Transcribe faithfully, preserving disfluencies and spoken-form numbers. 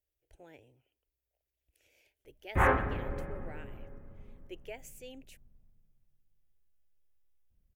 playing. The guests began to arrive. The guests seemed